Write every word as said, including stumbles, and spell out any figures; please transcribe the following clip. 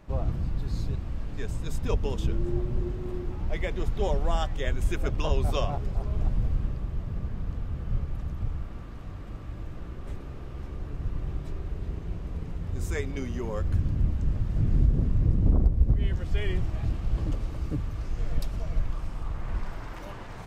But just shit. Yes, it's still bullshit. All you gotta do is throw a rock at it and see if it blows up. This ain't New York. Me and Mercedes.